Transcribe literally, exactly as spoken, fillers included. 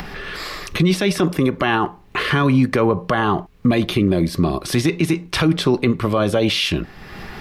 Can you say something about how you go about making those marks? Is it is it total improvisation?